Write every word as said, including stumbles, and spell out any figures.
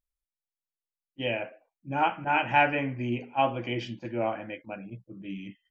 Yeah, not not having the obligation to go out and make money would be